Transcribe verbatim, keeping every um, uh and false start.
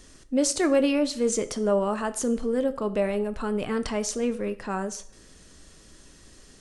Mister Whittier's visit to Lowell had some political bearing upon the anti-slavery cause.